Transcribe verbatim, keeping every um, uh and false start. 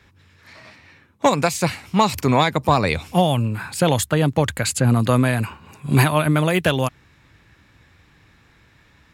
On tässä mahtunut aika paljon. On. Selostajien podcast, sehän on toi meidän, me emme ole itse luo